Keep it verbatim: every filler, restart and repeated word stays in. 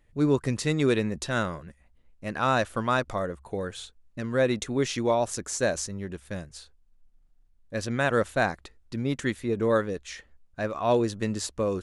We will continue it in the town, and I, for my part, of course, am ready to wish you all success in your defense. As a matter of fact, Dmitri Fyodorovich, I have always been disposed